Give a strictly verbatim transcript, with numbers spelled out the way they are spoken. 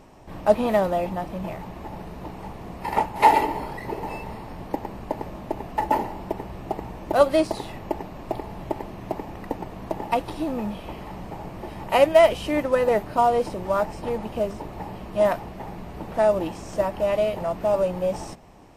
Okay, no, there's nothing here. Oh, this... I can... I'm not sure whether to call this a walkthrough because, yeah, I probably suck at it and I'll probably miss